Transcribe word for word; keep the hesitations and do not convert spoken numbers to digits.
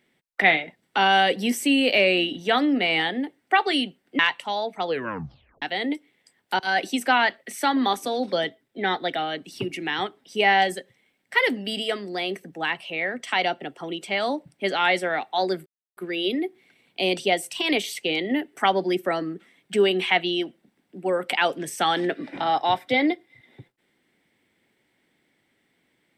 Okay. Uh, you see a young man, probably not tall, probably around seven. Uh, he's got some muscle, but not like a huge amount. He has kind of medium-length black hair tied up in a ponytail. His eyes are olive green, and he has tannish skin, probably from doing heavy work out in the sun uh, often.